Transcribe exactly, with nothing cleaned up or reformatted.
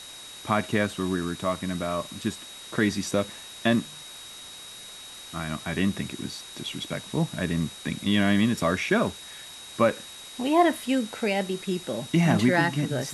podcast where we were talking about just crazy stuff, and I don't, I didn't think it was disrespectful. I didn't think, you know what I mean? It's our show, but we had a few crabby people yeah, interact with us.